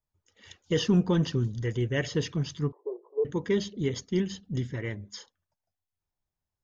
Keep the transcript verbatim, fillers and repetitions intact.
És un conjunt de diverses construccions d'èpoques i estils diferents.